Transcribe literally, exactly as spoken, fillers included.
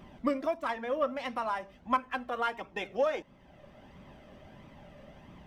มึงเข้าใจไหมว่ามันไม่อันตรายมันอันตรายกับเด็กเว้ย